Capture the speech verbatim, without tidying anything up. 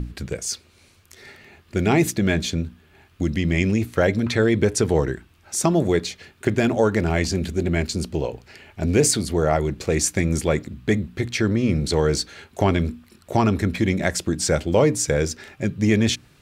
to this. The ninth dimension would be mainly fragmentary bits of order, some of which could then organize into the dimensions below. And this is where I would place things like big picture memes, or as quantum, quantum computing expert Seth Lloyd says, the initial